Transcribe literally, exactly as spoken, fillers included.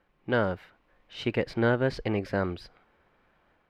Nerve. She gets nervous in exams.